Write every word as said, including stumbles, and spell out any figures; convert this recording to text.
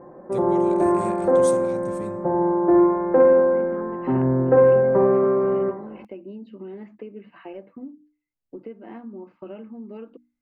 تكبر ل- ه- هتوصل لحد فين؟ بص انت عندك حق، بس في ناس بتفكر ان هم محتاجين شغلانة ستيبل في حياتهم وتبقى موفرة لهم برضو